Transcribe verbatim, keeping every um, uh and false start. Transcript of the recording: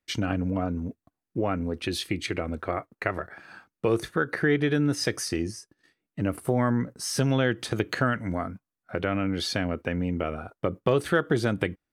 nine one one, which is featured on the co- cover. Both were created in the sixties in a form similar to the current one. I don't understand what they mean by that. But both represent the